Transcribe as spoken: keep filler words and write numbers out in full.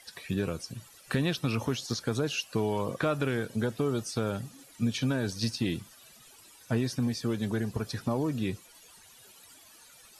Федерации. Конечно же, хочется сказать, что кадры готовятся, начиная с детей. А если мы сегодня говорим про технологии,